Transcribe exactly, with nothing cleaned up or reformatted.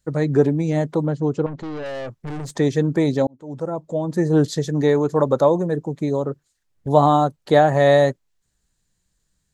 तो भाई गर्मी है तो मैं सोच रहा हूँ कि हिल स्टेशन पे ही जाऊँ। तो उधर आप कौन से हिल स्टेशन गए हुए, थोड़ा बताओगे मेरे को कि और वहाँ क्या है।